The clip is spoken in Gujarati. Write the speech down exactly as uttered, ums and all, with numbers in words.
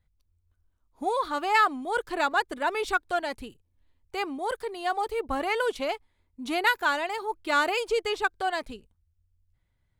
હું હવે આ મૂર્ખ રમત રમી શકતો નથી. તે મૂર્ખ નિયમોથી ભરેલું છે જેના કારણે હું ક્યારેય જીતી શકતો નથી.